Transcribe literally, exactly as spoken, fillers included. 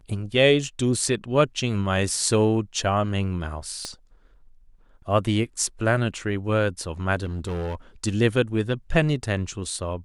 Engage to sit watching my so charming mouse, are the explanatory words of Madame Dor, delivered with a penitential sob.